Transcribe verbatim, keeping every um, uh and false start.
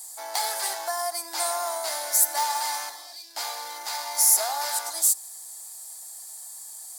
Everybody knows that.